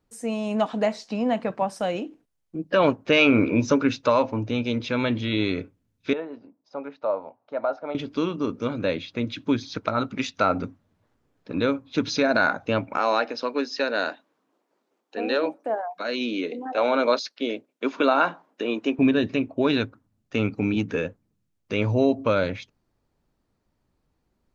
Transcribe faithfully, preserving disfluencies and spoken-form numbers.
assim, nordestina que eu possa ir? Então, tem em São Cristóvão, tem o que a gente chama de Feira de São Cristóvão, que é basicamente tudo do, do Nordeste. Tem, tipo, separado por estado, entendeu? Tipo, Ceará, tem a, a lá que é só coisa do Ceará, entendeu? Eita, Bahia. que Então é um maravilha. negócio que. Eu fui lá, tem, tem comida, tem coisa, tem comida, tem roupas,